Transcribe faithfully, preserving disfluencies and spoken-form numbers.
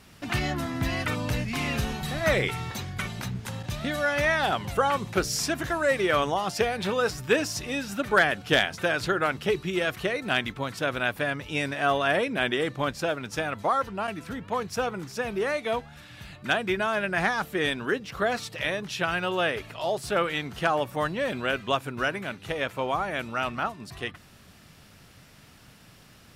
Hey, here I am from Pacifica Radio in Los Angeles. This is the BradCast, as heard on K P F K ninety point seven F M in L A, ninety-eight point seven in Santa Barbara, ninety-three point seven in San Diego, ninety-nine point five in Ridgecrest and China Lake. Also in California, in Red Bluff and Redding on K F O I and Round Mountains K.